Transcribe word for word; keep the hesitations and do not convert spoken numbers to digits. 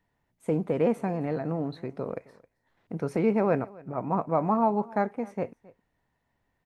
se interesan en el anuncio y todo eso. Entonces yo dije, bueno, vamos, vamos a buscar que se,